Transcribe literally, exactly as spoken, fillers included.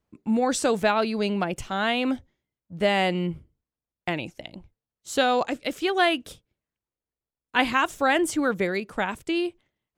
more so valuing my time than anything. So I, I feel like I have friends who are very crafty,